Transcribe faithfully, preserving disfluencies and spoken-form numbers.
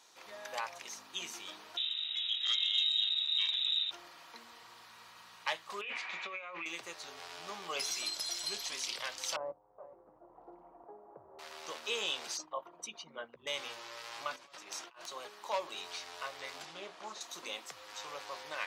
That is easy. I create tutorial related to numeracy, literacy, and science. The aims of teaching and learning mathematics are to encourage and enable students to recognize